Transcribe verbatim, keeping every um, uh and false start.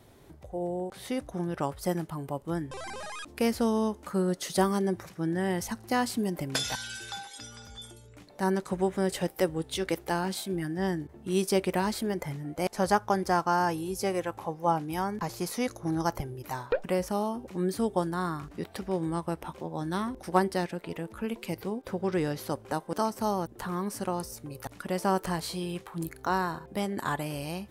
수익 공유를 없애는 방법은 계속 그 주장하는 부분을 삭제하시면 됩니다. 나는 그 부분을 절대 못 지우겠다 하시면은 이의제기를 하시면 되는데, 저작권자가 이의제기를 거부하면 다시 수익 공유가 됩니다. 그래서 음소거나 유튜브 음악을 바꾸거나 구간 자르기를 클릭해도 도구를 열 수 없다고 떠서 당황스러웠습니다. 그래서 다시 보니까 맨 아래에